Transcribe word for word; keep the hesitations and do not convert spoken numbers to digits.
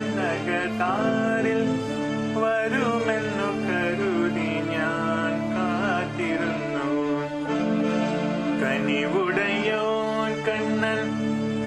നഗതാരിൽ വരുമെന്നു കരുതി ഞാൻ കാത്തിരുന്നു. കനിവുടയോൻ കണ്ണൻ